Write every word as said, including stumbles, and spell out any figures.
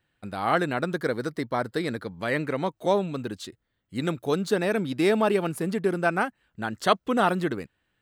அந்த ஆளு நடந்துக்கற விதத்தை பார்த்து எனக்கு பயங்கரமா கோவம் வந்துருச்சு. இன்னும் கொஞ்ச நேரம் இதே மாதிரி அவன் செஞ்சுட்டு இருந்தான்னா நான் சப்புன்னு அறைஞ்சிடுவேன்.